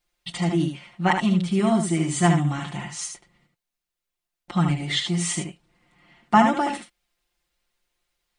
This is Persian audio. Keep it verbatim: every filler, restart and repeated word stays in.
برتری و امتیاز زن و مرد است. پانوشت سه. بنابر